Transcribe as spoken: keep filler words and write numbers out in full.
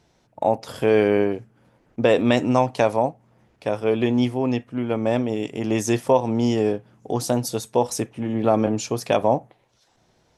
entre euh, ben, maintenant qu'avant, car euh, le niveau n'est plus le même et, et les efforts mis euh, au sein de ce sport, c'est plus la même chose qu'avant.